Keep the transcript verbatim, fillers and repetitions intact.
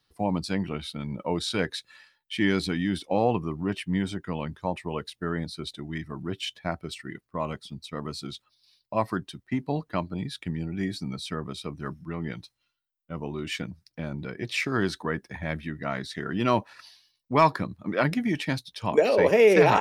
Performance English in oh six. She has uh, used all of the rich musical and cultural experiences to weave a rich tapestry of products and services offered to people, companies, communities in the service of their brilliant evolution. And uh, it sure is great to have you guys here. You know, welcome. I mean, I'll give you a chance to talk. No, say, hey, say hi.